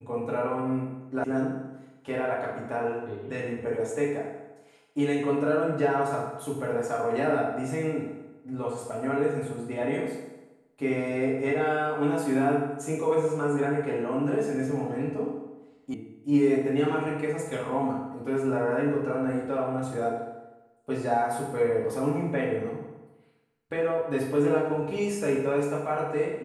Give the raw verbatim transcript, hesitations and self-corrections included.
encontraron Tlaxcala, que era la capital sí. del Imperio Azteca. Y la encontraron ya, o sea, súper desarrollada. Dicen los españoles en sus diarios que era una ciudad cinco veces más grande que Londres en ese momento y, y eh, tenía más riquezas que Roma. Entonces, la verdad, encontraron ahí toda una ciudad, pues ya súper, o sea, un imperio, ¿no? Pero después de la conquista y toda esta parte,